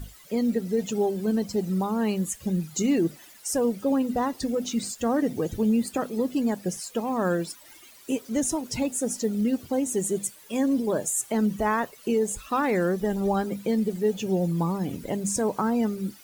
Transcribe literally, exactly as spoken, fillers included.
individual limited minds can do. So going back to what you started with, when you start looking at the stars, it, this all takes us to new places. It's endless, and that is higher than one individual mind. And so I am